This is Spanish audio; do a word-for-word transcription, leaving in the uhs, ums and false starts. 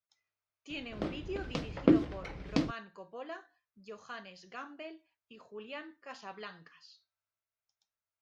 Tiene un video dirigido por Roman Coppola, Johannes Gamble y Julian Casablancas.